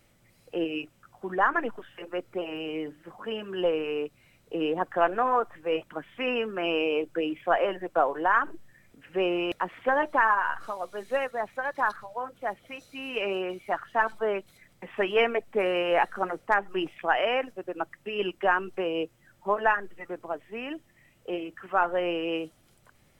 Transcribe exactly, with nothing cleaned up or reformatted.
כולם, אני חושבת, זוכים להקרנות ופרסים בישראל ובעולם, והסרט האחרון, וזה, והסרט האחרון שעשיתי, שעכשיו מסיים את הקרנותיו בישראל, ובמקביל גם בהולנד ובברזיל, כבר